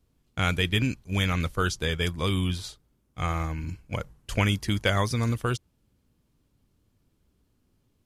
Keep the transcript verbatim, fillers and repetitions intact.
Uh, they didn't win on the first day. They lose, um, what, twenty-two thousand on the first